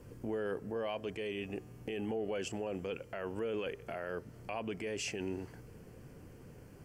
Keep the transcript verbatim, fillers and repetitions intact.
We're, we're obligated in more ways than one, but our really, our obligation